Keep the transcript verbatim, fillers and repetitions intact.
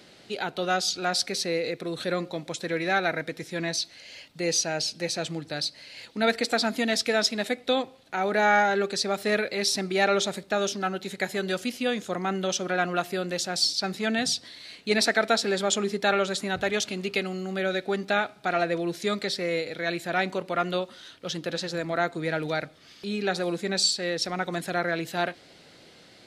y a todas las que se produjeron con posterioridad a las repeticiones de esas, de esas multas. Una vez que estas sanciones quedan sin efecto, ahora lo que se va a hacer es enviar a los afectados una notificación de oficio informando sobre la anulación de esas sanciones, y en esa carta se les va a solicitar a los destinatarios que indiquen un número de cuenta para la devolución que se realizará incorporando los intereses de demora que hubiera lugar. Y las devoluciones eh, se van a comenzar a realizar